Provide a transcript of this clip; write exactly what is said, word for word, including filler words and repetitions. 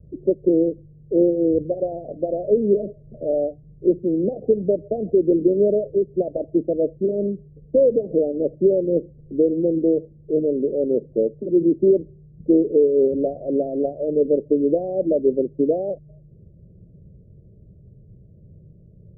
perché eh, para, para ellos eh, es más importante del dinero es la participación de todas las naciones del mundo en, el, en esto. Quiere decir que eh, la, la, la universalidad, la diversidad